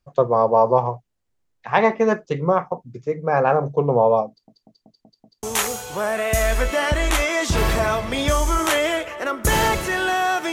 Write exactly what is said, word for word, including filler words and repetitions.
أكتر مع بعضها، حاجة كده بتجمع بتجمع العالم كله مع بعض. Whatever that it is, you help me over it, and I'm back to love.